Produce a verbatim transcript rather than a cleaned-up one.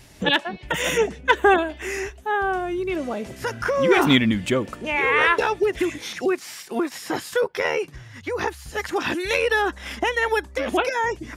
uh, you need a wife. Sakura. You guys need a new joke. Yeah. You end up with with with Sasuke. You have sex with Haneda, and then with this what? guy.